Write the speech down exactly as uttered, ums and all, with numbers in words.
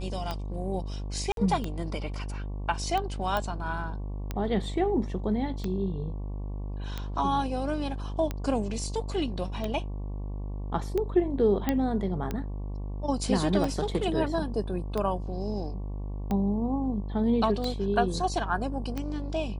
아니더라고. 수영장 응. 있는 데를 가자. 나 수영 좋아하잖아. 맞아, 수영은 무조건 해야지. 아, 여름이라. 어, 그럼 우리 스노클링도 할래? 아, 스노클링도 할 만한 데가 많아? 어, 제주도에 해봤어, 스노클링 할 제주도에서. 만한 데도 있더라고. 어, 당연히 나도, 좋지. 나도 사실 안 해보긴 했는데,